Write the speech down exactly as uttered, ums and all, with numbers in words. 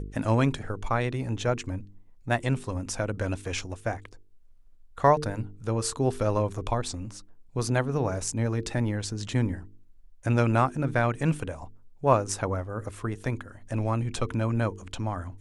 and owing to her piety and judgment, that influence had a beneficial effect. Carleton, though a schoolfellow of the parson's, was nevertheless nearly ten years his junior, and though not an avowed infidel, was, however, a free thinker and one who took no note of tomorrow.